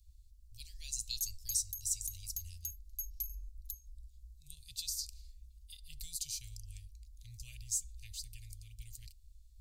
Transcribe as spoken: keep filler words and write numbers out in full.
What are your guys' thoughts on Chris and the season that he's been having? Well, it just, it, it goes to show, like, I'm glad he's actually getting a little bit of recognition.